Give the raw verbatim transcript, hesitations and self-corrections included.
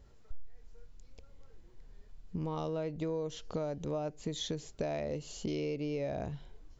молодежка двадцать шестая серия